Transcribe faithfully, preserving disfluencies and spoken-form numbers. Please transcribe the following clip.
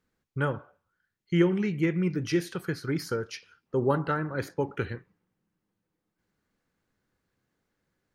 No, he only gave me the gist of his research the one time I spoke to him.